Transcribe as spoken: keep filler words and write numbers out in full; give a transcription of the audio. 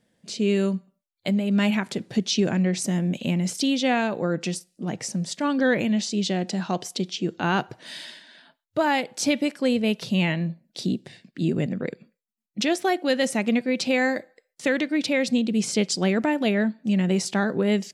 to, and they might have to put you under some anesthesia or just like some stronger anesthesia to help stitch you up. But typically they can keep you in the room. Just like with a second degree tear, third degree tears need to be stitched layer by layer. You know, they start with